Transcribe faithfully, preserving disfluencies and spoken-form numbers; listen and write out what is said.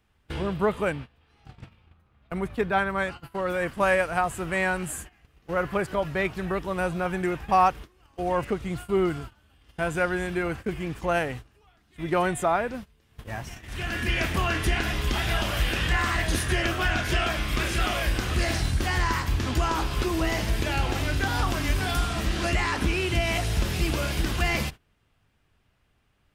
We're in Brooklyn. I'm with Kid Dynamite before they play at the House of Vans. We're at a place called Baked in Brooklyn that has nothing to do with pot or cooking food. It has everything to do with cooking clay. Should we go inside? Yes. It's gonna be a boy jack. I know it. I just did it when I saw it. I saw it. This that I walk away. Now when you know, when you know. When I beat it, he worked away.